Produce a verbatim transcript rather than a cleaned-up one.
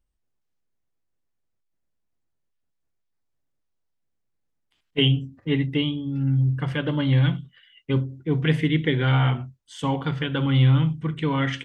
Tem, ele tem café da manhã. Eu, eu preferi pegar só o café da manhã porque eu acho